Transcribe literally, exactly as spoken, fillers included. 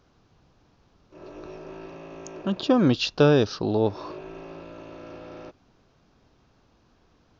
о чем мечтаешь лох